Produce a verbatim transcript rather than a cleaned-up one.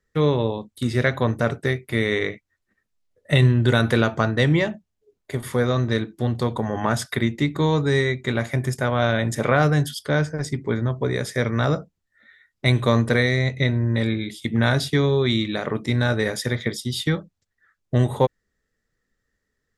Yo quisiera contarte que en, durante la pandemia, que fue donde el punto como más crítico de que la gente estaba encerrada en sus casas y pues no podía hacer nada, encontré en el gimnasio y la rutina de hacer ejercicio un hobby